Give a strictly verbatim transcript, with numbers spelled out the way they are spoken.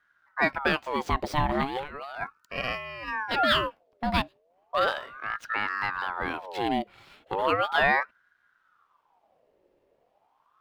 Welcome back to this episode, honey. Hey, Bill. Okay. Why, it's me, I'm the roof, Jimmy. You wanna run there?